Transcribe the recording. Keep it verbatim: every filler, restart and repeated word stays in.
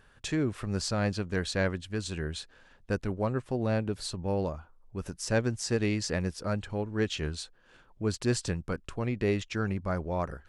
Two, from the signs of their savage visitors, that the wonderful land of Cibola, with its seven cities and its untold riches, was distant but twenty days' journey by water.